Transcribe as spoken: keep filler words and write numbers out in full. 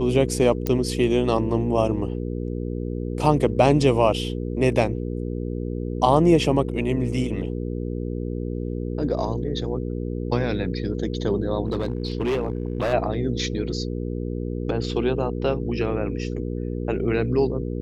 Olacaksa yaptığımız şeylerin anlamı var mı? Kanka bence var. Neden? Anı yaşamak önemli değil mi? Kanka anı yaşamak bayağı önemli bir şey. Zaten kitabın devamında ben soruya bak bayağı aynı düşünüyoruz. Ben soruya da hatta bu cevap vermiştim. Yani önemli olan